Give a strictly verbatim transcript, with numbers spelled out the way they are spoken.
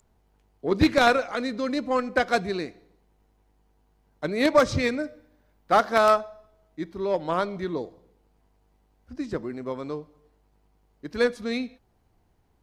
अधिकार आनी दोनीपण ताका दिलें आनी हे भाशेन ताका इतलो मान दिलो. तिच्या भयणी बाबांनो, इतलेंच न्हय,